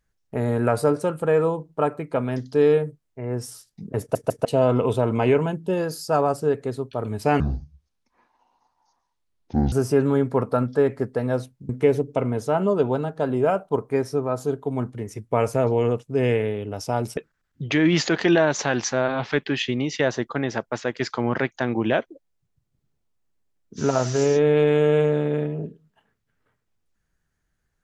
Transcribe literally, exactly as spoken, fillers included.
Eh, la salsa Alfredo prácticamente es, está está hecha, o sea, mayormente es a base de queso parmesano. Entonces sí es muy importante que tengas un queso parmesano de buena calidad porque ese va a ser como el principal sabor de la salsa. Yo he visto que la salsa fettuccine se hace con esa pasta que es como rectangular. La de...